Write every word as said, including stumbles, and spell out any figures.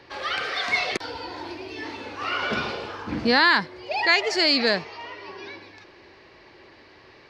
Ja, kijk eens even.